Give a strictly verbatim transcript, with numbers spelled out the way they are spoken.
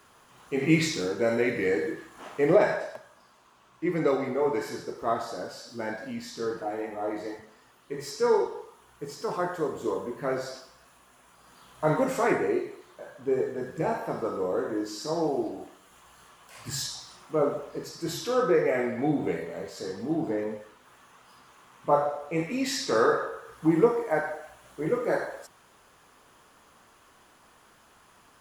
in Easter than they did in Lent. Even though we know this is the process, Lent, Easter, dying, rising, it's still, it's still hard to absorb, because on Good Friday, the, the death of the Lord is so, well, it's disturbing and moving. I say moving. But in Easter, we look at, we look at